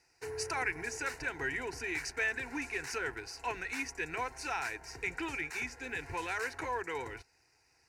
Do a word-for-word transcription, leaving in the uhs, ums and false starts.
Starting this September, you'll see expanded weekend service on the east and north sides, including Eastern and Polaris corridors.